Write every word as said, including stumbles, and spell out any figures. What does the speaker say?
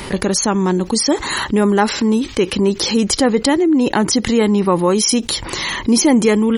araka raha samy manana kosa ny amin'ny lafiny teknika hiditra avy hatrany amin'ny antsipriany vaovao isika nisy andian'olona